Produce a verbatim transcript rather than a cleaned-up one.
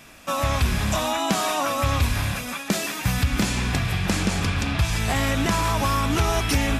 And now I'm looking